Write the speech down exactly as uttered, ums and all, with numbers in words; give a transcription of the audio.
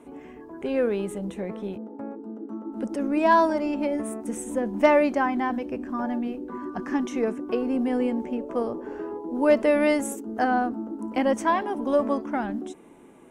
theories in Turkey. But the reality is, this is a very dynamic economy, a country of eighty million people, where there is, uh, at a time of global crunch,